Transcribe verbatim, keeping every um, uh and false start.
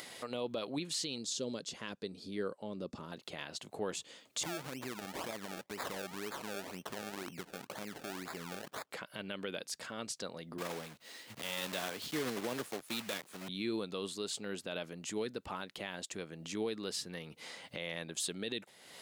I don't know, but we've seen so much happen here on the podcast. Of course, two hundred seven episodes, listeners in twenty-eight different countries, and that's a number that's constantly growing. And uh, hearing wonderful feedback from you and those listeners that have enjoyed the podcast, who have enjoyed listening, and have submitted